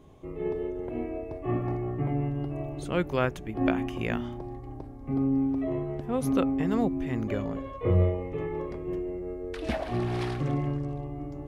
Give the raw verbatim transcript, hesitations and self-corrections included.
So glad to be back here. How's the animal pen going?